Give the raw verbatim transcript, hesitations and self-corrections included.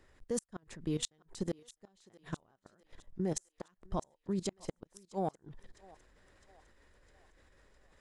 This contribution to the discussion, however, Miss Stackpole rejected with scorn.